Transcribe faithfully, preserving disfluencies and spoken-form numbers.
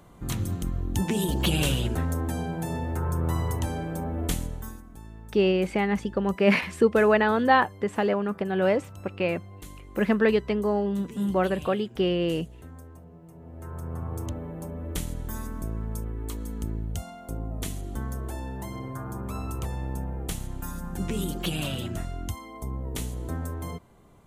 B-Game. Que sean así como que súper buena onda, te sale uno que no lo es, porque, por ejemplo, yo tengo un, un Border Collie que... B-Game.